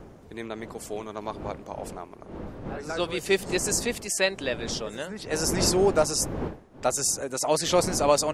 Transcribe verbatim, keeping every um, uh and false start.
Wir nehmen da ein Mikrofon und dann machen wir halt ein paar Aufnahmen. Also so wie fifty, es ist fifty Cent Level schon, ne? Es ist nicht, es ist nicht so, dass es, dass es das ausgeschlossen ist, aber es ist auch